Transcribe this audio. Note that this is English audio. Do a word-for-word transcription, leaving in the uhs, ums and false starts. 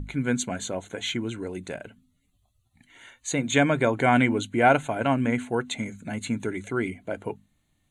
convince myself that she was really dead. Saint Gemma Galgani was beatified on May fourteenth, nineteen thirty-three, by Pope